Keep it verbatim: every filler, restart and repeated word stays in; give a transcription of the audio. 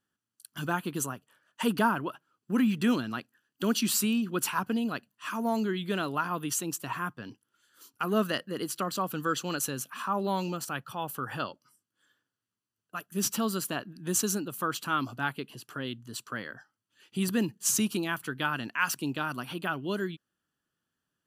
Habakkuk is like, hey, God, what, what are you doing? Like, don't you see what's happening? Like, how long are you going to allow these things to happen? I love that, that it starts off in verse one. It says, how long must I call for help? Like, this tells us that this isn't the first time Habakkuk has prayed this prayer. He's been seeking after God and asking God, like, hey, God, what are you